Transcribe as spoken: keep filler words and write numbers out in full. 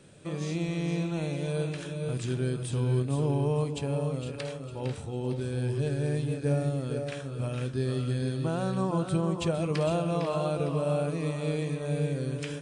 اجر تو نو کرد با خود حیدر، وعده من و تو کربلا اربعینه.